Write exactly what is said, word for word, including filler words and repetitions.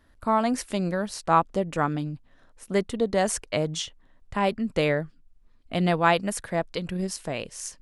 Carling's fingers stopped their drumming, slid to the desk edge, tightened there, and a whiteness crept into his face.